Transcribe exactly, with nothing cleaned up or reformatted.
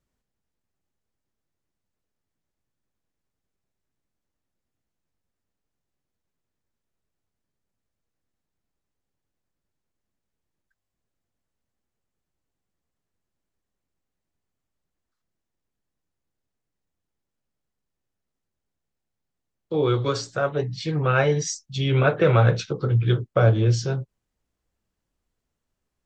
Pô, eu gostava demais de matemática, por incrível que pareça.